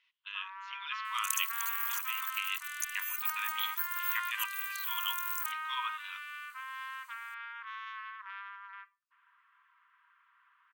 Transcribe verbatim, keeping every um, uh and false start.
eh, singole squadre con un torneo che, che appunto sarebbe il, il campionato dove sono il gol.